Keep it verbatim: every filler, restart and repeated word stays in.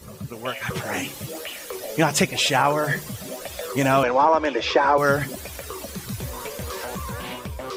the work, I pray. You know, I take a shower, you know, and while I'm in the shower,